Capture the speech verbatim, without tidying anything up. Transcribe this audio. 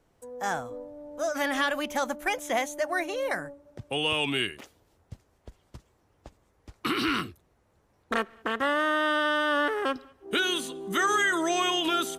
Oh. Well, then how do we tell the princess that we're here? Allow me. His Very Royalness